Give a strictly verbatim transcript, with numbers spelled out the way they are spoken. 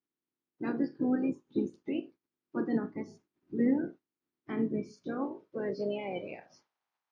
Now the school is district for the Knoxville and West Virginia areas.